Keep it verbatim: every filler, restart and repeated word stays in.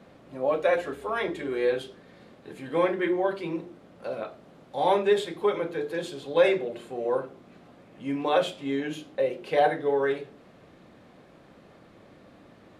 Now what that's referring to is, if you're going to be working uh, on this equipment that this is labeled for, you must use a category